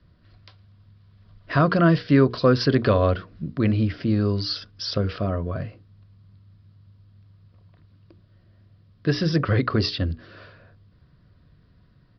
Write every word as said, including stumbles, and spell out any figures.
How can I feel closer to God when He feels so far away? This is a great question.